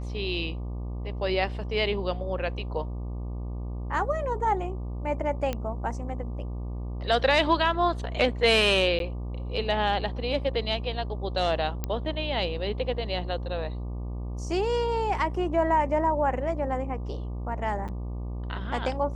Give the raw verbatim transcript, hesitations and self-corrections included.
si te podías fastidiar y jugamos un ratico. Ah, bueno, dale. Me entretengo, así me entretengo. La otra vez jugamos este en la- las trivias que tenía aquí en la computadora. ¿Vos tenías ahí? Me dijiste que tenías la otra vez. Sí, aquí yo la, yo la guardé, yo la dejé aquí, guardada. La Ajá. tengo